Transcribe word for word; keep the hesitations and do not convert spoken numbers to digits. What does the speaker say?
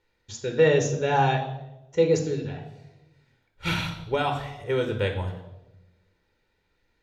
to this, to that. Take us through the day. Well, it was a big one.